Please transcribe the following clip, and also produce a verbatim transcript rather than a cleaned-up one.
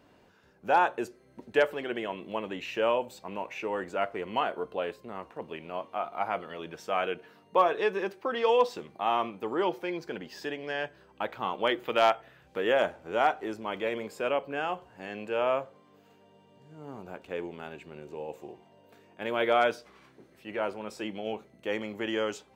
That is definitely going to be on one of these shelves. I'm not sure exactly. I might replace, no, probably not. I, I haven't really decided, but it, it's pretty awesome. Um, the real thing's going to be sitting there. I can't wait for that. But yeah, that is my gaming setup now, and uh, oh, that cable management is awful. Anyway guys, if you guys want to see more gaming videos,